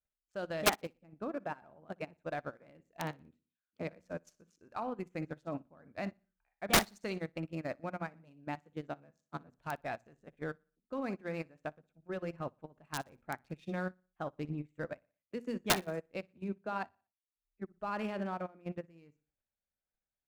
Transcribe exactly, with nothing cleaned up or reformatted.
so that yeah. it can go to battle against whatever it is. And anyway, so it's, it's all of these things are so important. And I'm yeah. just sitting here thinking that one of my main messages on this on this podcast is if you're going through any of this stuff, it's really helpful to have a practitioner helping you through it. This is, yes. you know, if, if you've got, your body has an autoimmune disease,